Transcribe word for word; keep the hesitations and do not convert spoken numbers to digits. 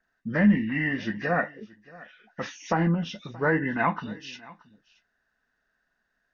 Many years ago, a famous Arabian alchemist